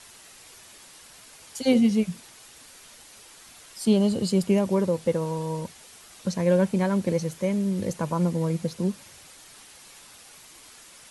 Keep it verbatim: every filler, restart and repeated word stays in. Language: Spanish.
Sí, sí, sí. Sí, en eso sí estoy de acuerdo, pero, o sea, creo que al final, aunque les estén estafando, como dices tú,